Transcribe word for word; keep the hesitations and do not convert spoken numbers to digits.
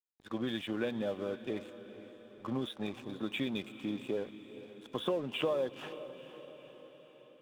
izgubili življenja v teh gnusnih zločinih, ki jih je sposoben človek